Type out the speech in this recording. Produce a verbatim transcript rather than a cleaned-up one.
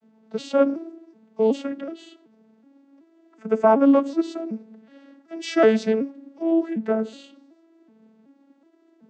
The Son also does. For the Father loves the Son, and shows him all he does.